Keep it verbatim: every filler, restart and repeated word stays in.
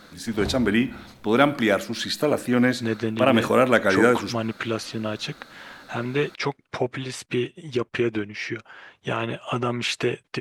El distrito de Chamberí podrá ampliar sus instalaciones para mejorar la calidad de sus... manipülasyona açık. Hem de çok popülist bir yapıya dönüşüyor. Yani adam işte